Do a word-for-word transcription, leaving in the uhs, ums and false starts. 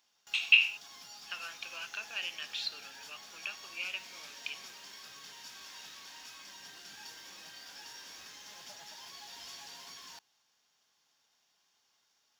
Abantu ba Kabale na Kisoro nibakunda kubyara emondi.